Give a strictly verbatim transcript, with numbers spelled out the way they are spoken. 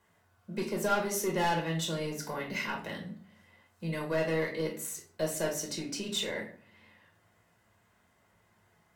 Because obviously that eventually is going to happen. You know, whether it's a substitute teacher.